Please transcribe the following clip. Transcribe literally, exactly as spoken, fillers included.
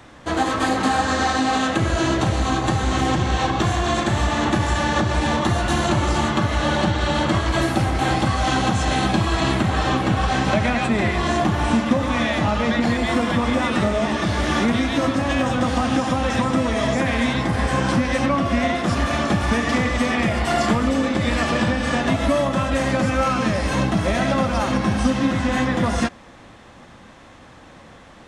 Ragazzi, siccome avete messo il coriandolo, il ritornello ve lo faccio fare con lui, ok? Siete pronti? Perché c'è colui che rappresenta l'icona del carnevale. E allora, tutti insieme possiamo...